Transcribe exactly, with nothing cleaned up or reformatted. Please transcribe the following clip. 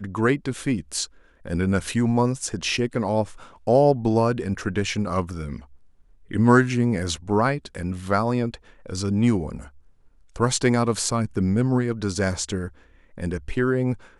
great defeats, and in a few months had shaken off all blood and tradition of them, emerging as bright and valiant as a new one, thrusting out of sight the memory of disaster and appearing